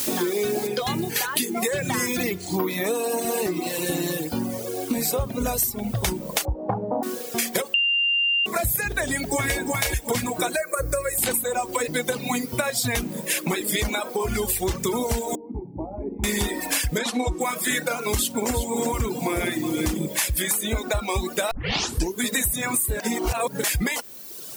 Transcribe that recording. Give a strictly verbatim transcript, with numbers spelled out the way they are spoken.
o dono das novidades. Yeah, yeah. Mas ouve-la-se um pouco. Eu pra ser delinquente, pois nunca lembra dois, essa era a vibe de muita gente. Mas vi na bolha o futuro. Mesmo com a vida no escuro, mãe, vizinho da maldade, todos diziam ser igual.